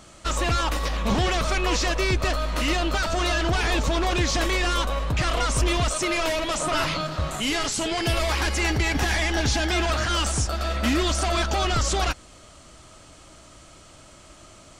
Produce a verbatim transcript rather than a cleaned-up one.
هنا فن جديد ينضاف لأنواع الفنون الجميلة كالرسم والسينما والمسرح، يرسمون لوحاتهم بإبداعهم الجميل والخاص، يسوقون صورة